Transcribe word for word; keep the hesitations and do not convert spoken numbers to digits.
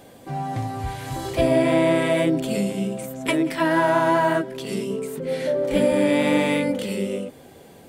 Pancakes and cupcakes, pancakes.